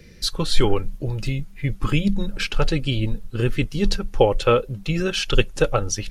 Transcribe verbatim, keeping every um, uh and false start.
Diskussion um die hybriden Strategien revidierte Porter diese strikte Ansicht.